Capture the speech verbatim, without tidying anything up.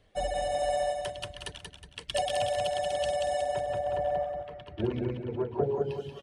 We record.